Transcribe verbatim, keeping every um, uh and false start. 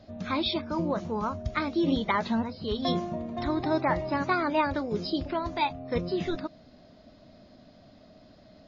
还是和我国暗地里达成了协议，偷偷的将大量的武器装备和技术投。